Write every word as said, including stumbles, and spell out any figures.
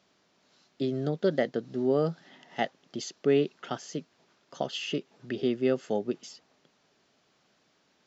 it noted that the duo had displayed classic courtship behaviour for weeks